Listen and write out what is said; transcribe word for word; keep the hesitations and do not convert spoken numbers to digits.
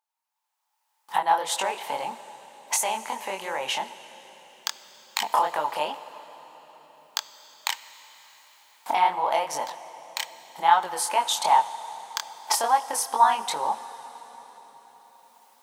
Another straight fitting, same configuration. Click OK. And we'll exit. Now to the Sketch tab. Select the Spline tool